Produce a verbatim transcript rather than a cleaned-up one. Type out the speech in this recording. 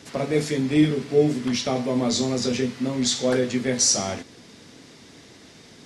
Para defender o povo do estado do Amazonas, a gente não escolhe adversário.